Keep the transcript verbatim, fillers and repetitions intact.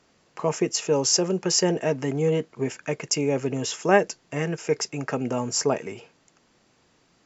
profits fell seven percent at the unit with equity revenues flat and fixed income down slightly